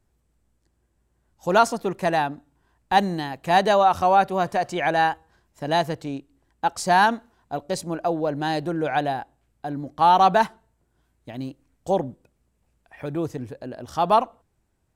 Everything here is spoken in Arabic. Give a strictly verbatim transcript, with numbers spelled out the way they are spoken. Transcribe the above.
خلاصة الكلام أن كاد وأخواتها تأتي على ثلاثة أقسام. القسم الأول ما يدل على المقاربة، يعني قرب حدوث الخبر،